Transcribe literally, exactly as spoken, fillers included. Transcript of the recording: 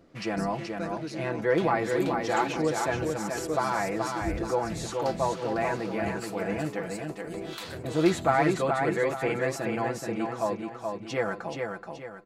General, general, and very wisely, Joshua sends some spies to go and scope out the land again before they enter. And so these spies go to a very famous and known city called Jericho.